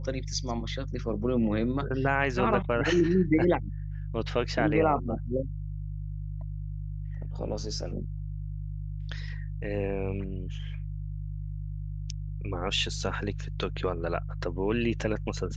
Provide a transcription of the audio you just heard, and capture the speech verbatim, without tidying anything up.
تاني بتسمع ماتشات ليفربول المهمة لا عايز اقول تعرف لك بقى مين بيلعب ما بتفرجش مين عليها بيلعب مع والله. فلان. طب خلاص اسأل. أم... ما اعرفش الصح ليك في التركي ولا لا. طب قول لي ثلاث مسلسلات